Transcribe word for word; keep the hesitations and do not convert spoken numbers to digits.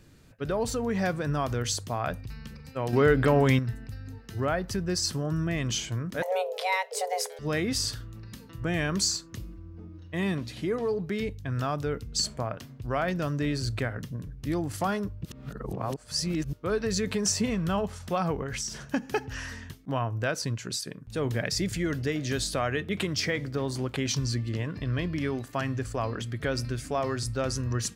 But also we have another spot. So we're going right to this one mansion. Let me get to this place. Bams. And here will be another spot, right on this garden. You'll find Ralph seed, but as you can see, no flowers. Wow, that's interesting. So guys, if your day just started, you can check those locations again and maybe you'll find the flowers, because the flowers doesn't respawn